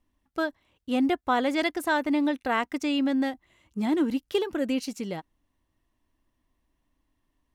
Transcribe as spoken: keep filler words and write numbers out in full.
App എൻറെ പലചരക്ക് സാധനങ്ങൾ ട്രാക്ക് ചെയ്യുമെന്ന് ഞാൻ ഒരിക്കലും പ്രതീക്ഷിച്ചില്ല.